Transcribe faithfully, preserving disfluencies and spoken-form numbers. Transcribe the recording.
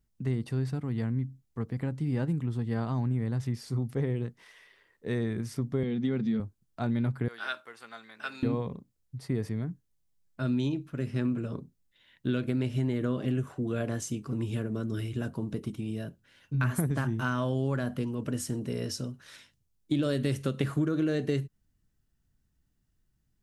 de hecho, desarrollar mi propia creatividad, incluso ya a un nivel así súper, eh, súper divertido. Al menos creo yo, A, a, personalmente. Yo, sí, decime. a mí, por ejemplo, lo que me generó el jugar así con mis hermanos es la competitividad. Hasta Sí. ahora tengo presente eso. Y lo detesto, te juro que lo detesto.